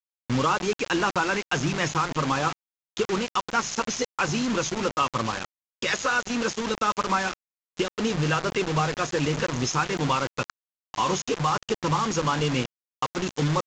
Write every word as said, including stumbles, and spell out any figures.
मुराद ये कि अल्लाह ताला ने अजीम एहसान फरमाया कि उन्हें अपना सबसे अजीम रसूल अता फरमाया। कैसा अजीम रसूल अता फरमाया कि अपनी विलादत मुबारका से लेकर विसाल मुबारक तक और उसके बाद के तमाम जमाने में अपनी उम्मत